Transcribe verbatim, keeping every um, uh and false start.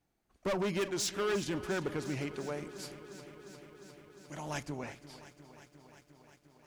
But we get discouraged in prayer because we hate to wait. We don't like to wait.